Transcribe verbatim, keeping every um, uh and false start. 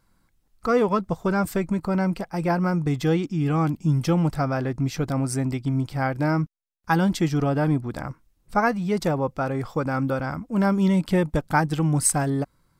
گاهی اوقات با خودم فکر میکنم که اگر من به جای ایران اینجا متولد میشدم و زندگی میکردم الان چه جور آدمی بودم. فقط یه جواب برای خودم دارم، اونم اینه که به قدر مسلح